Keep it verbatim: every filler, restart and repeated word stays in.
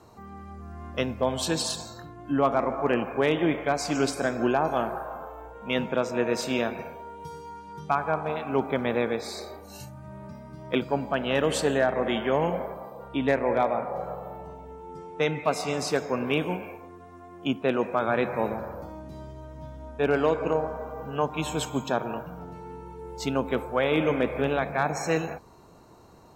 Entonces lo agarró por el cuello y casi lo estrangulaba, mientras le decía: «Págame lo que me debes». El compañero se le arrodilló y le rogaba: «Ten paciencia conmigo y te lo pagaré todo». Pero el otro no quiso escucharlo, sino que fue y lo metió en la cárcel